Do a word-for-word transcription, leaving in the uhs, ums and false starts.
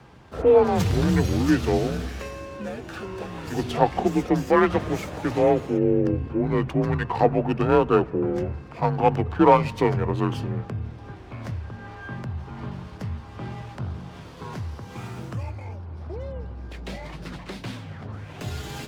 올리려고 올리죠. 이거 자크도 좀 빨리 잡고 싶기도 하고 오늘 도문이 가보기도 해야 되고 방관도 필요한 시점이라 슬슬.